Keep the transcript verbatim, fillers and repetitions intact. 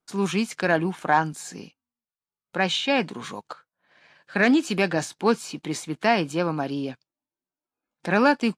служить королю Франции. Прощай, дружок. Храни тебя Господь и Пресвятая Дева Мария. Крылатый